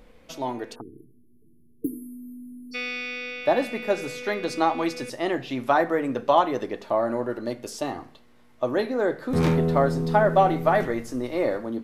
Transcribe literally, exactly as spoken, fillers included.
longer time. That is because the string does not waste its energy vibrating the body of the guitar in order to make the sound. A regular acoustic guitar's entire body vibrates in the air when you